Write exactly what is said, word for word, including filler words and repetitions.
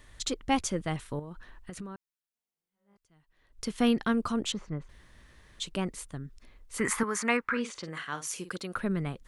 It better, therefore, as Margaret letter, to feign unconsciousness against them, since there was no priest in the house who could incriminate them.